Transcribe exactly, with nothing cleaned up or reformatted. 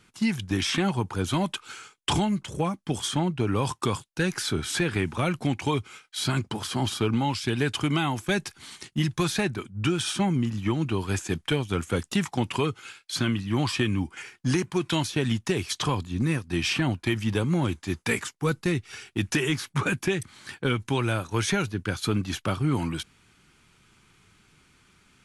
des chiens représente trente-trois pour cent de leur cortex cérébral contre cinq pour cent seulement chez l'être humain. En fait, ils possèdent deux cents millions de récepteurs olfactifs contre cinq millions chez nous. Les potentialités extraordinaires des chiens ont évidemment été exploitées, été exploitées pour la recherche des personnes disparues, on le sait.